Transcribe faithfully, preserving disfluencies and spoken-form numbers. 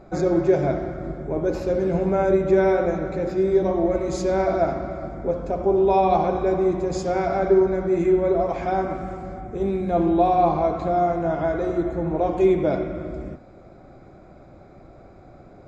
زوجها وبث منهما رجالا كثيرا ونساء واتقوا الله الذي تساءلون به والأرحام إن الله كان عليكم رقيبا.